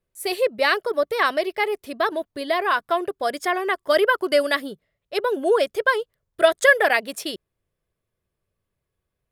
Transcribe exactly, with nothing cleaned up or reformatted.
ସେହି ବ୍ୟାଙ୍କ ମୋତେ ଆମେରିକାରେ ଥିବା ମୋ ପିଲାର ଆକାଉଣ୍ଟ ପରିଚାଳନା କରିବାକୁ ଦେଉନାହିଁ, ଏବଂ ମୁଁ ଏଥିପାଇଁ ପ୍ରଚଣ୍ଡ ରାଗିଛି।